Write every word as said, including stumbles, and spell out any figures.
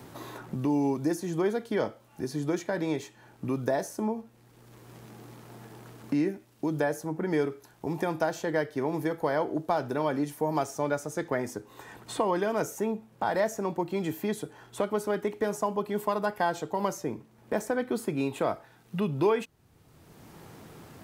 do, desses dois aqui, ó, desses dois carinhas, do décimo e o décimo primeiro. Vamos tentar chegar aqui, vamos ver qual é o padrão ali de formação dessa sequência. Pessoal, olhando assim, parece um pouquinho difícil, só que você vai ter que pensar um pouquinho fora da caixa. Como assim? Percebe aqui o seguinte, ó, do dois